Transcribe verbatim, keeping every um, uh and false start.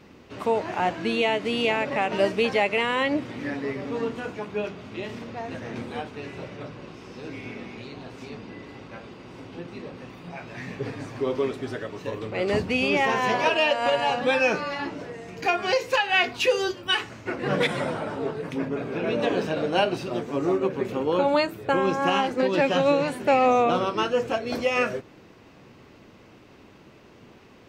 A día a día, Carlos Villagrán. ¿Cómo estás, campeón? Bien. Juega con los pies acá, por favor. Buenos días. Señores, buenas, buenas. ¿Cómo está la chusma? Permítame saludarlos uno por uno, por favor. ¿Cómo estás? ¿Cómo estás? ¿Cómo Mucho estás? gusto. La mamá de esta niña.